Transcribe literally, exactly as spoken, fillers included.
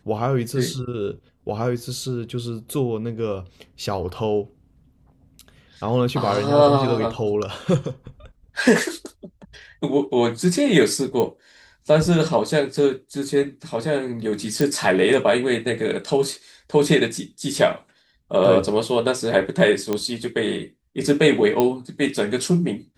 我还有一次对，是，我还有一次是就是做那个小偷，然后呢去把人家的东西都给啊，偷了。我我之前也有试过，但是好像这之前好像有几次踩雷了吧，因为那个偷窃偷窃的技技巧，呃，对，怎么说，那时还不太熟悉，就被一直被围殴，就被整个村民